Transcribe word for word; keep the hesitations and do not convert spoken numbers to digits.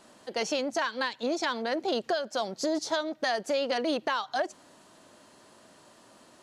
这个心脏，那影响人体各种支撑的这一个力道，而